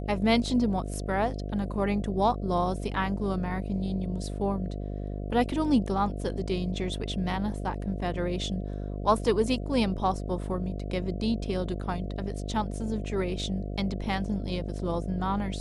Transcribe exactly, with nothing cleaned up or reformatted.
I've mentioned in what spirit and according to what laws the Anglo-American Union was formed, but I could only glance at the dangers which menaced that confederation, whilst it was equally impossible for me to give a detailed account of its chances of duration independently of its laws and manners.